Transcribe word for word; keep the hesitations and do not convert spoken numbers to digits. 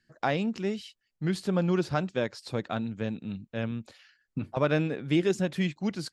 eigentlich müsste man nur das Handwerkszeug anwenden. Ähm, hm. Aber dann wäre es natürlich gut, es